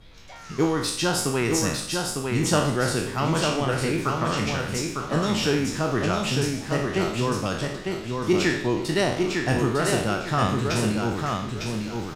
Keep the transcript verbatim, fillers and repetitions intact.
It works just the way it sounds. Just the way you tell Progressive how much you want to pay for car insurance, and they'll show you coverage options that fit your budget. Get your quote today at progressive dot com to join the over.